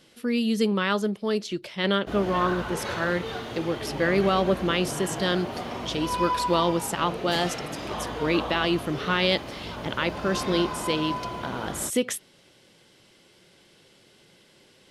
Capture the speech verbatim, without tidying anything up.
free using miles and points. You cannot go wrong with this card. It works very well with my system. Chase works well with Southwest. It's, it's great value from Hyatt. And I personally saved uh, six